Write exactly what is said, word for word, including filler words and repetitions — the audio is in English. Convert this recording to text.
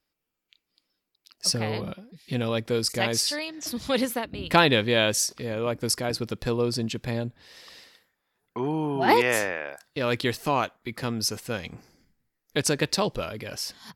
So, okay. uh, you know, like those guys. Sex dreams? What does that mean? Kind of, yes. Yeah, like those guys with the pillows in Japan. Ooh, what? yeah. Yeah, like your thought becomes a thing. It's like a tulpa, I guess.